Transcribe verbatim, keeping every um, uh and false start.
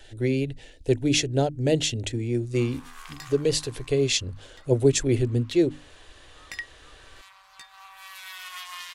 agreed that we should not mention to you the, the mystification of which we had been duped.